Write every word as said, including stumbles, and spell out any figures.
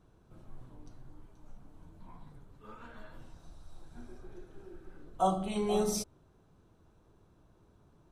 अकीमिस